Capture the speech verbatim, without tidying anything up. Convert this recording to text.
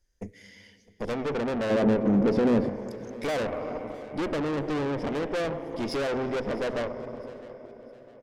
Bastante tremenda ahora me impresionó eso. Claro, yo también estoy en esa meta, quisiera algún día pasar